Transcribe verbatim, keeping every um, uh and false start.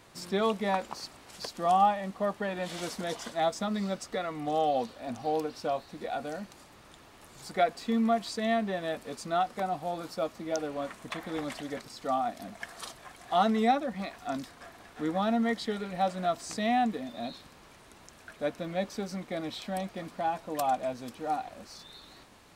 Still get straw incorporated into this mix and have something that's going to mold and hold itself together. If it's got too much sand in it, it's not going to hold itself together, particularly once we get the straw in. On the other hand, we want to make sure that it has enough sand in it that the mix isn't going to shrink and crack a lot as it dries.